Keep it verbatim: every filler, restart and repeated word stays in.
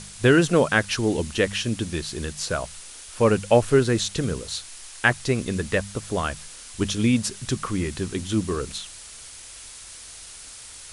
There is no actual objection to this in itself, for it offers a stimulus, acting in the depth of life, which leads to creative exuberance.